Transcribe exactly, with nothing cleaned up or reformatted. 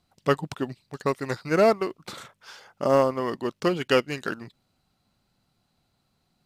покупки в магазинах не радуют, а Новый год тоже как-никак